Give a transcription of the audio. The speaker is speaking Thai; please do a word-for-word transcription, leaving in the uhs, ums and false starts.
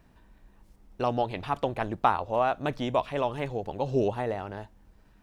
เรามองเห็นภาพตรงกันหรือเปล่าเพราะว่าเมื่อกี้บอกให้ร้องให้โฮผมก็โฮให้แล้วนะ